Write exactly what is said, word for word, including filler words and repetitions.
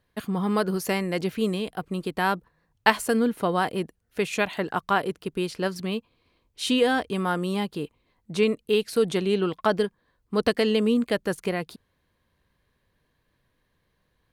شیخ محمد حسین نجفی نے اپنی کتاب احسن الفوائد فی شرح العقائد کے پیش لفظ میں شیعہ امامیہ کے جن ایک سو جلیل القدر متکلمین کا تذکرہ کیا